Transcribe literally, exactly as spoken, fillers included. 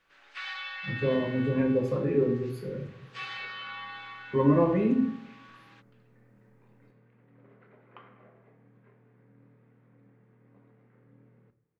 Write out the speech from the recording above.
Mucha, mucha gente ha salido, entonces, por lo menos a mí,